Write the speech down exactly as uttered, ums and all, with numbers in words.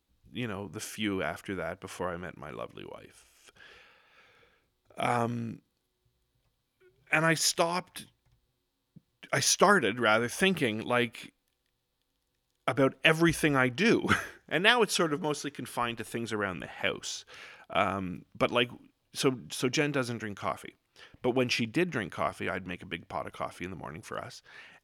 you know, the few after that before I met my lovely wife. Um, and I stopped, I started rather thinking like about everything I do. And now it's sort of mostly confined to things around the house. Um, but like, so, so Jen doesn't drink coffee, but when she did drink coffee, I'd make a big pot of coffee in the morning for us.